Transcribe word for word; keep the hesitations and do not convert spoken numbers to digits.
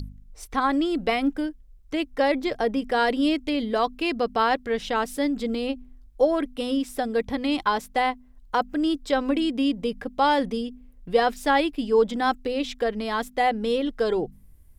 स्थानी बैंक ते कर्ज अधिकारियें ते लौह्के बपार प्रशासन जनेह् होर केई संगठनें आस्तै अपनी चमड़ी दी दिक्ख भाल दी व्यावसायिक योजना पेश करने आस्तै मेल करो।